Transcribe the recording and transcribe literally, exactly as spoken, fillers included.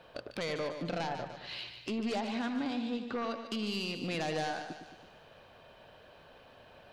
pero raro. Y viajé a México y mira, ya